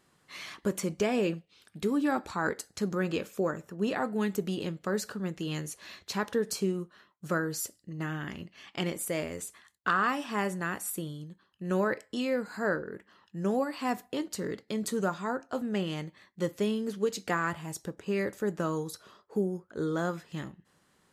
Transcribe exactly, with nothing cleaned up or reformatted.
But today, do your part to bring it forth. We are going to be in First Corinthians chapter two, verse nine. And it says, "Eye has not seen, nor ear heard, nor have entered into the heart of man the things which God has prepared for those who love him."